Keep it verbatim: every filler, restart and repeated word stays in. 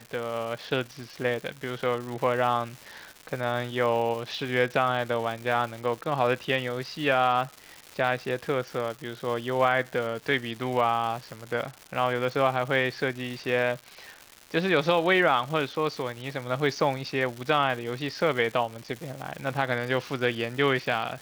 的设置之类的，比如说如何让可能有视觉障碍的玩家能够更好的体验游戏啊，加一些特色，比如说 U I 的对比度啊什么的。然后有的时候还会设计一些，就是有时候微软或者说索尼什么的会送一些无障碍的游戏设备到我们这边来，那他可能就负责研究一下